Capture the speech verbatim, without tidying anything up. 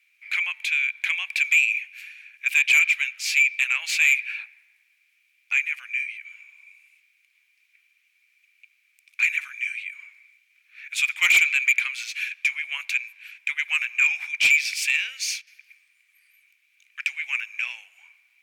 come up to come up to me at that judgment seat, and I'll say, I never knew you. I never knew you. And so the question then becomes is, do we want to do we want to know who Jesus is? Or do we want to know